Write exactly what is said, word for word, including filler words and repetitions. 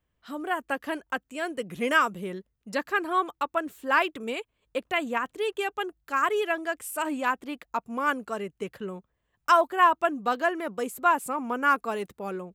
हमरा तखन अत्यन्त घृणा भेल जखन हम अपन फ्लाइटमे एकटा यात्रीकेँ अपन कारी रङ्गक सह यात्रीक अपमान करैत देखलहुँ आ ओकरा अपन बगलमे बैसबासँ मना करैत पओलहुँ।